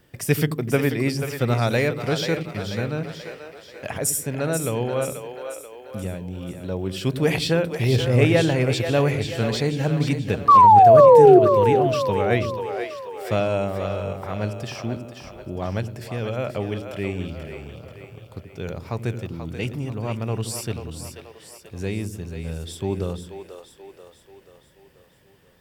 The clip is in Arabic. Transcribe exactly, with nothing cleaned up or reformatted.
اكسفك قدام الايجنسي، فانا عليا بريشر ان انا حاسس ان انا اللي هو يعني لو الشوت وحشه هي هي اللي هيبقى شكلها وحش، فانا شايل هم جدا، انا متوتر بطريقه مش طبيعيه. فعملت الشوت وعملت فيها بقى اول تري، كنت حاطط لقيتني اللي هو عمال ارص زي زي الصودا